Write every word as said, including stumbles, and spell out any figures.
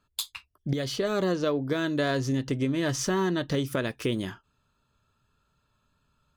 Biashara za Uganda zinategemea sana taifa la Kenya.